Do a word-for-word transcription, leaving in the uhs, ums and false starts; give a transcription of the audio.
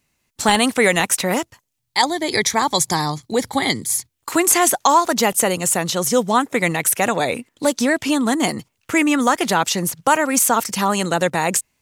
Planning for your next trip? Elevate your travel style with Quince. Quince has all the jet-setting essentials you'll want for your next getaway, like European linen, premium luggage options, buttery soft Italian leather bags,